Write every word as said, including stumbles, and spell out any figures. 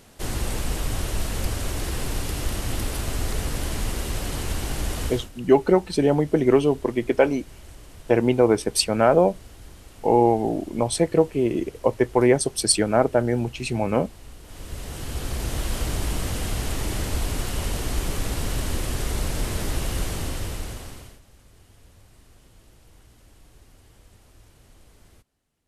Pues yo creo que sería muy peligroso porque qué tal y termino decepcionado o no sé, creo que o te podrías obsesionar también muchísimo, ¿no?